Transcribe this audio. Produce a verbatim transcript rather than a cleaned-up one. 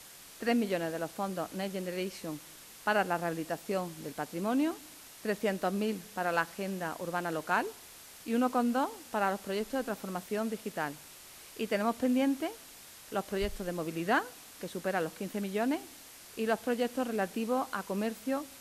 tres millones de los fondos Next Generation para la rehabilitación del patrimonio, trescientos mil para la agenda urbana local y uno coma dos para los proyectos de transformación digital. Y tenemos pendientes los proyectos de movilidad, que superan los quince millones, y los proyectos relativos a comercio